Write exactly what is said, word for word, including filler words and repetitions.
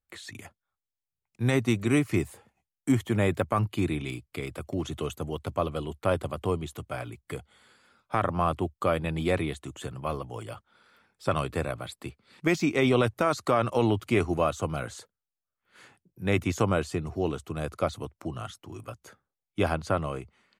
keksiä. Neiti Griffith, yhtyneitä pankkiiriliikkeitä kuusitoista vuotta palvellut taitava toimistopäällikkö, harmaatukkainen järjestyksen valvoja, sanoi terävästi. Vesi ei ole taaskaan ollut kiehuvaa, Somers. Neiti Somersin huolestuneet kasvot punastuivat, ja hän sanoi,